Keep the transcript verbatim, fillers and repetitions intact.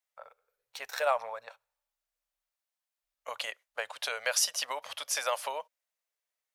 euh, qui est très large, on va dire. Ok, bah écoute, euh, merci Thibaut pour toutes ces infos.